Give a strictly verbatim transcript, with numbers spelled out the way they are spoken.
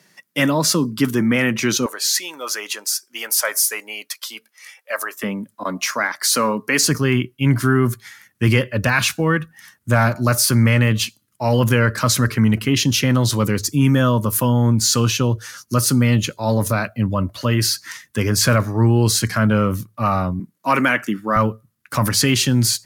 and also give the managers overseeing those agents the insights they need to keep everything on track. So basically, in Groove, they get a dashboard that lets them manage all of their customer communication channels, whether it's email, the phone, social, lets them manage all of that in one place. They can set up rules to kind of um, automatically route conversations